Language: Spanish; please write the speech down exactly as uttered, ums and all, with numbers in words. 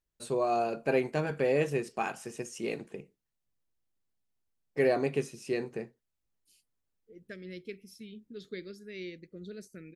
o a treinta F P S, parce, se siente. Créame que se siente. Eh, también hay que ver que sí, los juegos de, de consola están